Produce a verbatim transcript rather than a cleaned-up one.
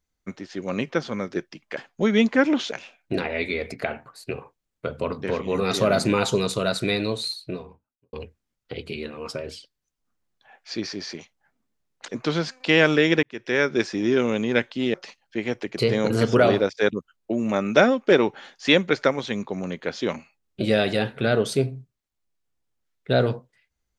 Antis y bonitas son las de Tica. Muy bien, Carlos. No, hay que eticar, pues no. Pues Por, por, por unas horas Definitivamente. más, unas horas menos, no. No. Hay que ir nomás a eso. Sí, sí, sí. Entonces, qué alegre que te hayas decidido venir aquí. Fíjate que Sí, tengo andas que salir a apurado. hacer un mandado, pero siempre estamos en comunicación. Ya, ya, claro, sí, claro.